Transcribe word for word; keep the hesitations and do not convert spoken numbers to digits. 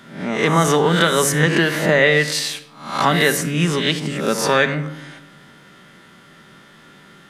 immer so unteres Mittelfeld, konnte jetzt nie so richtig überzeugen.